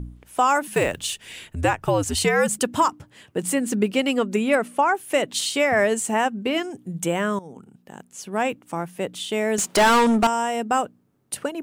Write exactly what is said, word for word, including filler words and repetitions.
Farfetch. That caused the shares to pop. But since the beginning of the year, Farfetch shares have been down. That's right. Farfetch shares down by about twenty